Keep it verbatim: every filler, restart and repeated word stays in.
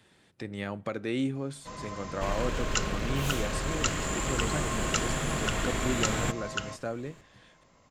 tenía un par de hijos, se encontraba otro, tenía un hijo y así, en el transcurso de los años. Entonces, nunca pude llevar una relación estable